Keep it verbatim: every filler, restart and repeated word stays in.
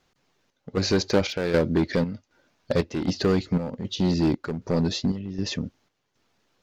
Worcestershire Beacon a été historiquement utilisé comme point de signalisation.